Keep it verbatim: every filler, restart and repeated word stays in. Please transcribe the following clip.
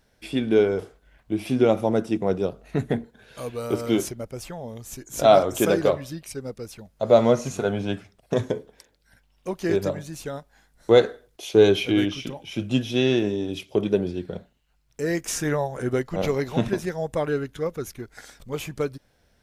fil de, le fil de l'informatique, on va dire. Ah Parce bah, que... c'est ma passion, hein. C'est, c'est Ah, ma... ok, Ça et la d'accord. musique, c'est ma passion. Ah bah moi aussi, c'est la musique. Ok, C'est t'es énorme. musicien. Ouais, je, fais- je, Eh ben suis, je, écoute, suis en- je suis D J et je produis de la musique, ouais. excellent. Eh ben écoute, Ouais. j'aurais grand plaisir à en parler avec toi parce que moi je suis pas